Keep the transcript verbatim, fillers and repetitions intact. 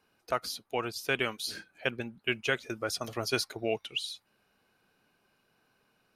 Tax-supported stadiums had been rejected by San Francisco voters.